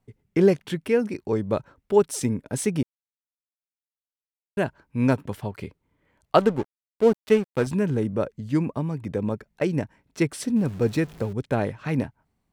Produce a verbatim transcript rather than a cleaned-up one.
ꯏꯂꯦꯛꯇ꯭ꯔꯤꯀꯦꯜꯒꯤ ꯑꯣꯏꯕ ꯄꯣꯠꯁꯤꯡ ꯑꯁꯤꯒꯤ ꯈꯔ ꯉꯛꯄ ꯐꯥꯎꯈꯤ, ꯑꯗꯨꯕꯨ ꯄꯣꯠ-ꯆꯩ ꯐꯖꯅ ꯂꯩꯕ ꯌꯨꯝ ꯑꯃꯒꯤꯗꯃꯛ ꯑꯩꯅ ꯆꯦꯛꯁꯤꯟꯅ ꯕꯖꯦꯠ ꯇꯧꯕ ꯇꯥꯏ ꯍꯥꯏꯅ